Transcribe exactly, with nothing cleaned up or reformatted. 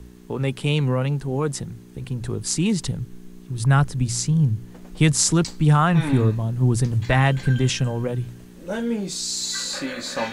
But when they came running towards him, thinking to have seized him, he was not to be seen. He had slipped behind mm. Furibon, who was in a bad condition already. Let me see something.